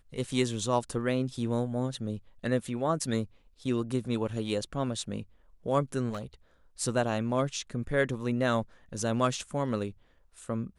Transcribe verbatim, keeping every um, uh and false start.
If he is resolved to reign, he won't want me, and if he wants me, he will give me what he has promised me, warmth and light, so that I march comparatively now as I marched formerly, from